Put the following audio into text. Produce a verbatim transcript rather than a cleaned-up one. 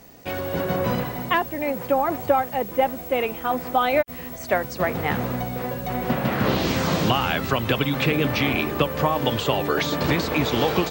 Afternoon storms start a devastating house fire. Starts right now. Live from W K M G, The Problem Solvers. This is local.